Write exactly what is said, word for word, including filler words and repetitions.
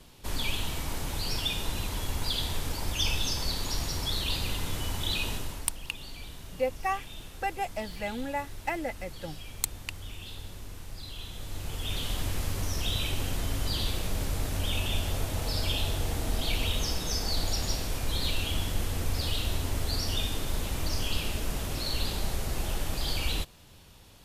Ɖeka kpe ɖe eve ŋu la, ele etɔ̃.